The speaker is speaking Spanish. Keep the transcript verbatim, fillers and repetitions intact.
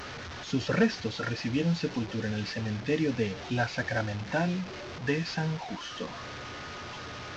Sus restos recibieron sepultura en el cementerio de La Sacramental de San Justo.